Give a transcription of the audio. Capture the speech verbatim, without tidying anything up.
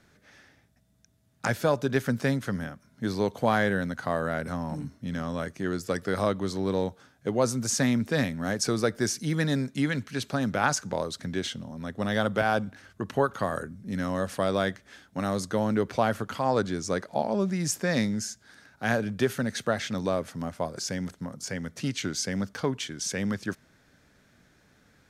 I felt a different thing from him. He was a little quieter in the car ride home, mm. you know, like it was like the hug was a little, it wasn't the same thing, right? So it was like this, even in, even just playing basketball, it was conditional. And like when I got a bad report card, you know, or if I like, when I was going to apply for colleges, like all of these things, I had a different expression of love from my father. Same with, same with teachers, same with coaches, same with your